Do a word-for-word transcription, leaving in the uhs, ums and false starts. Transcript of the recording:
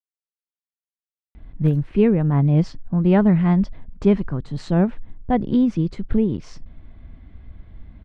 The inferior man is, on the other hand, difficult to serve, but easy to please.